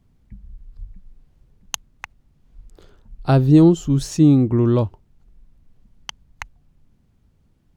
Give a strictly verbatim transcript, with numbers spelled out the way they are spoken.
Avião susi nglulo.